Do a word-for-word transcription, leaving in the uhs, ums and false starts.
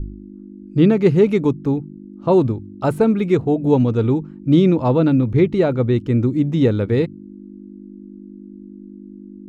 ನಿನಗೆ ಹೇಗೆ ಗೊತ್ತು? ಹೌದು, ಅಸೆಂಬ್ಲಿಗೆ ಹೋಗುವ ಮೊದಲು ನೀನು ಅವನನ್ನು ಭೇಟಿಯಾಗಬೇಕೆಂದು ಇದ್ದೀಯಲ್ಲವೇ?